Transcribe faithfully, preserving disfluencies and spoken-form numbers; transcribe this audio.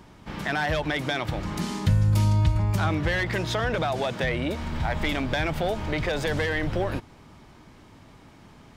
and I help make Beneful. I'm very concerned about what they eat. I feed them Beneful because they're very important.